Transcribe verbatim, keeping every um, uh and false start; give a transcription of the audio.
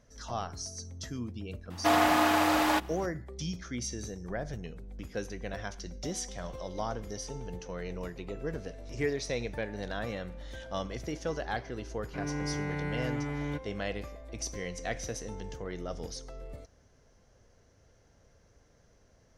costs to the income statement, or decreases in revenue because they're going to have to discount a lot of this inventory in order to get rid of it. Here they're saying it better than I am. Um, if they fail to accurately forecast consumer demand, they might experience excess inventory levels.